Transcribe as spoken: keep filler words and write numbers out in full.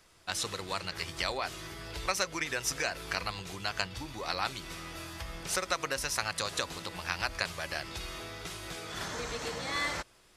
bakso berwarna kehijauan, rasa gurih dan segar karena menggunakan bumbu alami, serta pedasnya sangat cocok untuk menghangatkan badan. Dibikinnya